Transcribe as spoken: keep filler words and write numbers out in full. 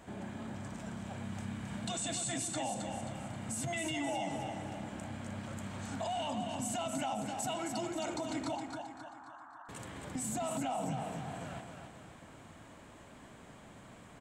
To się wszystko zmieniło. On zabrał cały ból narkotykowy. Zabrał.